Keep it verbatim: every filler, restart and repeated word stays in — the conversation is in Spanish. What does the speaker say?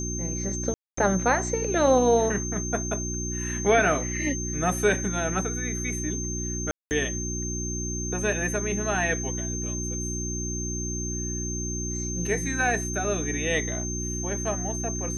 ¿Me dices tú tan fácil o...? Bueno, no sé, no, no sé si es difícil, pero bien. Entonces, en esa misma época, entonces, sí. ¿Qué ciudad-estado griega fue famosa por